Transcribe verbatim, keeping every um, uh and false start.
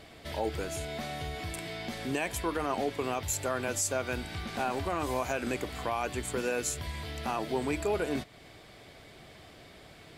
Opus. Next, we're going to open up StarNet seven. Uh, we're going to go ahead and make a project for this. Uh, when we go to